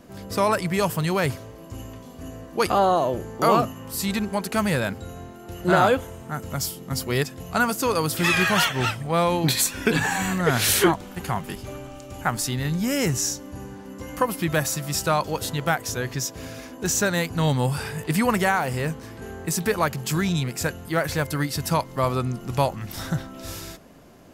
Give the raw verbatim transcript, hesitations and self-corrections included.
So I'll let you be off on your way. Wait. Oh, what? Oh, so you didn't want to come here then? No. Ah, that, that's that's weird. I never thought that was physically possible. Well, no, it can't, it can't be. I haven't seen it in years. Probably best if you start watching your backs though, because this certainly ain't normal. If you want to get out of here, it's a bit like a dream, except you actually have to reach the top rather than the bottom.